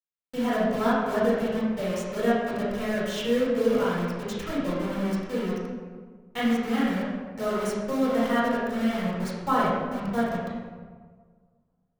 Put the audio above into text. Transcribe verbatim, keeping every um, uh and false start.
He had a blunt, weather-beaten face lit up with a pair of shrewd blue eyes which twinkled when he was pleased, and his manner, though it was full of the habit of command, was quiet and pleasant.